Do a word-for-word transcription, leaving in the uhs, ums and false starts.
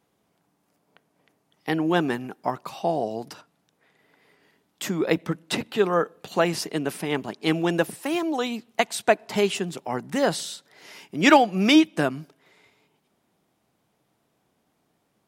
and women are called to a particular place in the family. And when the family expectations are this, and you don't meet them,